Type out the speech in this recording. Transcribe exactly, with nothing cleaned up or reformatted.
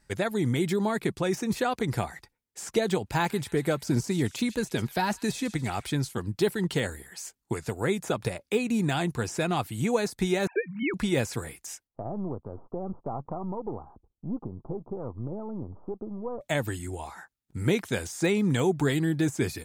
with every major marketplace and shopping cart. Schedule package pickups and see your cheapest and fastest shipping options from different carriers, with rates up to eighty-nine percent off U S P S U P S rates. And with the Stamps dot com mobile app, you can take care of mailing and shipping wherever you are. Make the same no-brainer decision.